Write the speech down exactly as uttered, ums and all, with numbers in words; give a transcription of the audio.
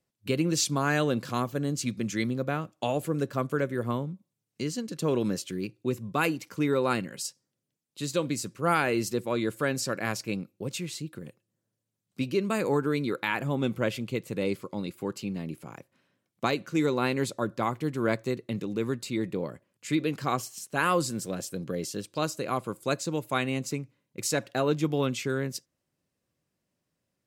Getting the smile and confidence you've been dreaming about, all from the comfort of your home, isn't a total mystery with Byte clear aligners. Just don't be surprised if all your friends start asking, what's your secret? Begin by ordering your at-home impression kit today for only fourteen ninety-five dollars. Byte clear aligners are doctor-directed and delivered to your door. Treatment costs thousands less than braces, plus they offer flexible financing, accept eligible insurance,